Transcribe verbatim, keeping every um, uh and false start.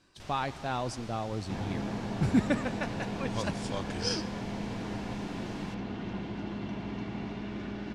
five thousand dollars a year. Motherfuckers.